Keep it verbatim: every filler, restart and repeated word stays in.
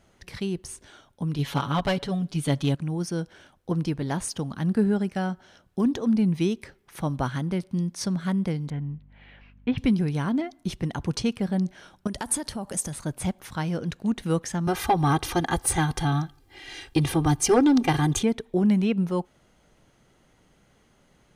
Krebs, um die Verarbeitung dieser Diagnose, um die Belastung Angehöriger und um den Weg vom Behandelten zum Handelnden. Ich bin Juliane, ich bin Apothekerin und Azertalk ist das rezeptfreie und gut wirksame Format von Azerta. Informationen garantiert ohne Nebenwirkungen.